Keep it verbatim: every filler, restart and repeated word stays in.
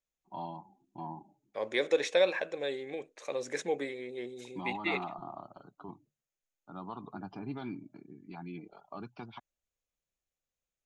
آه، آه. هو بيفضل يشتغل لحد ما يموت، خلاص جسمه بي ما هو بينتهي. أنا ك أنا برضه أنا تقريبًا يعني قريت كذا ح